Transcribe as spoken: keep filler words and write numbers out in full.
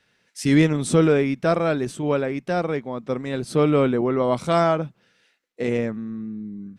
Si viene un solo de guitarra, le subo a la guitarra y cuando termina el solo le vuelvo a bajar. Eh,